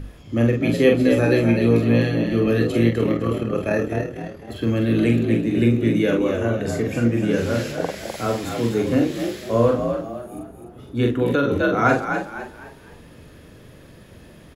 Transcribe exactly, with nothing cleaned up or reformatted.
मैंने पीछे अपने सारे वीडियोस में जो मैंने चिली टोमेटो के बताए थे उसमें मैंने लिंक लिंक भी दिया हुआ था, डिस्क्रिप्शन भी दिया था, आप उसको देखें। और ये टोटल आज